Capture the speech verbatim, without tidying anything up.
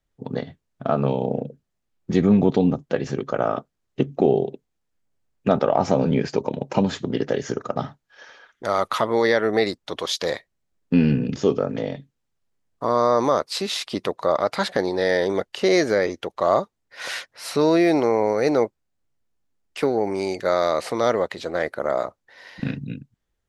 もうね、あの、自分ごとになったりするから、結構、なんだろう、朝のニュースとかも楽しく見れたりするかな。あー、株をやるメリットとして。うん、そうだね。ああ、まあ、知識とか、あ、確かにね、今、経済とか、そういうのへの興味がそんなあるわけじゃないから、うんうん。